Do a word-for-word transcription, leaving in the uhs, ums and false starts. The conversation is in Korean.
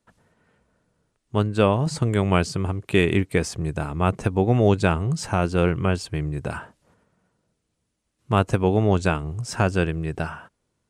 먼저 성경 말씀 함께 읽겠습니다. 마태복음 오 장 사 절 말씀입니다. 마태복음 오 장 사 절입니다.